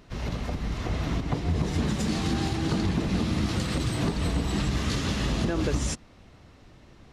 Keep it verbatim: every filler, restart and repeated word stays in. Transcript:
Number